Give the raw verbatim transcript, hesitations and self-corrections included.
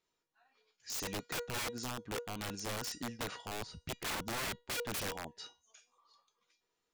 C'est le cas par exemple en Alsace, Île-de-France, Picardie et Poitou-Charentes.